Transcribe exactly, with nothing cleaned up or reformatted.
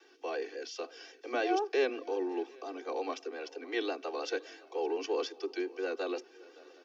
vaiheessa. Ja mä just en ollut ainakaan omasta mielestäni millään tavalla se koulun suosittu tyyppi tai tällaista.